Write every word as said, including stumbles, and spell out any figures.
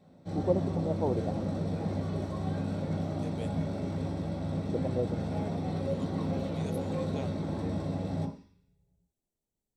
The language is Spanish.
¿Cuál es tu comida favorita? Depende. Depende de tu comida favorita.